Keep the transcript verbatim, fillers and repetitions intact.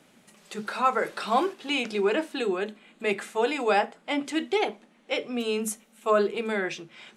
To cover completely with a fluid, make fully wet, and to dip, it means full immersion.